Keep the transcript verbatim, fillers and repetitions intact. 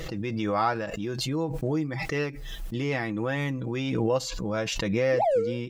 فيديو على يوتيوب ومحتاج لعنوان ووصف وهاشتاجات